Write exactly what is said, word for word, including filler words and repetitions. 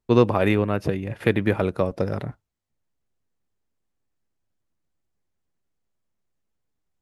वो तो भारी होना चाहिए, फिर भी हल्का होता जा रहा है।